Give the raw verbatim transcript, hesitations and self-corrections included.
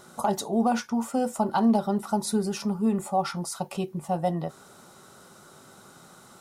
Auch als Oberstufe von anderen französischen Höhenforschungsraketen verwendet.